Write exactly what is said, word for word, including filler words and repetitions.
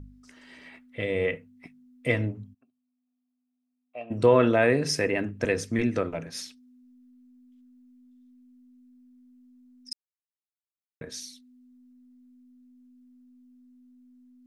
Eh, en, en dólares serían tres mil dólares. Pues,